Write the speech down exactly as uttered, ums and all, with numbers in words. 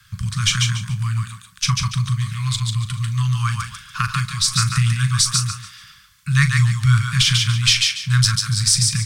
a pótlás Európa bajnok csapatot, amikről azt gondoltuk, hogy na majd, hát ők aztán tényleg, aztán legjobb esetben is nemzetközi szinten